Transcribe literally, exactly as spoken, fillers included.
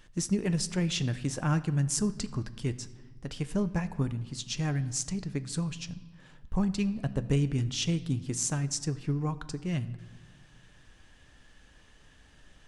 This new illustration of his argument so tickled Kit that he fell backward in his chair in a state of exhaustion. Pointing at the baby and shaking his sides till he rocked again.